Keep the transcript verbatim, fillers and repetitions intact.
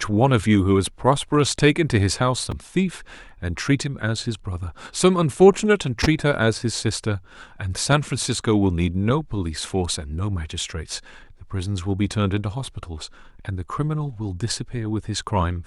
one of you who is prosperous take into his house some thief, and treat him as his brother, some unfortunate and treat her as his sister, and San Francisco will need no police force and no magistrates. The prisons will be turned into hospitals, and the criminal will disappear with his crime.